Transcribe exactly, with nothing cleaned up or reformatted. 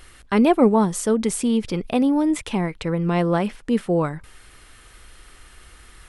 I never was so deceived in anyone's character in my life before.